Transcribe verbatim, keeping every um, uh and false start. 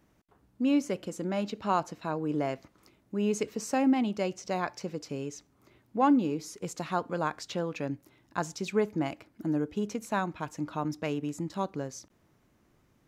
Music is a major part of how we live. We use it for so many day-to-day activities. One use is to help relax children, as it is rhythmic and the repeated sound pattern calms babies and toddlers.